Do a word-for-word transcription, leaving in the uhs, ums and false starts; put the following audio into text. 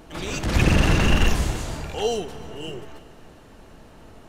Me? Oh, oh.